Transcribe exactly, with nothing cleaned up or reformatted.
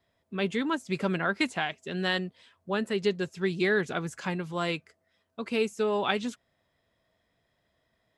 my dream was to become an architect. And then once I did the three years, I was kind of like, okay, so I just